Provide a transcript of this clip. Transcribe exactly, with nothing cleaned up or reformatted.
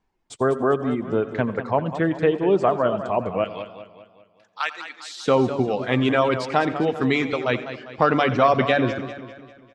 Where, where the, the kind of the commentary table is, I'm right on top of it. I think it's so cool. And, you know, it's kind of cool for me that, like, part of my job, again, is